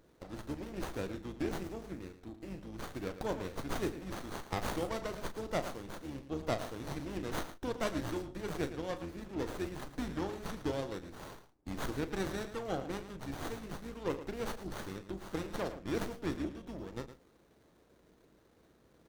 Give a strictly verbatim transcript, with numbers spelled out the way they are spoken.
do Ministério do Desenvolvimento, Indústria, Comércio e Serviços, a soma das exportações e importações de Minas totalizou dezenove vírgula seis bilhões de dólares. Isso representa um aumento de seis vírgula três por cento frente ao mesmo período do ano